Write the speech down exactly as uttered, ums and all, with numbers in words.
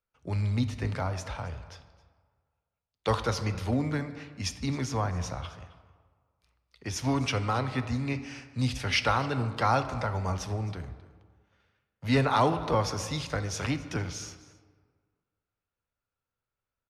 und mit dem Geist heilt. Doch das mit Wunden ist immer so eine Sache. Es wurden schon manche Dinge nicht verstanden und galten darum als Wunde. Wie ein Auto aus der Sicht eines Ritters